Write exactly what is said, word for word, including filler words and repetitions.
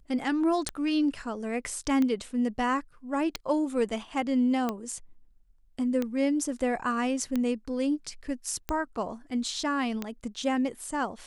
An emerald green color extended from the back right over the head and nose, and the rims of their eyes when they blinked could sparkle and shine like the gem itself.